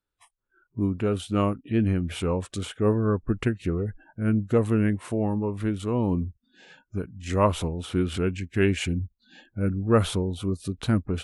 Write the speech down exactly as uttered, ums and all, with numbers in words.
who does not in himself discover a particular and governing form of his own that jostles his education and wrestles with the tempest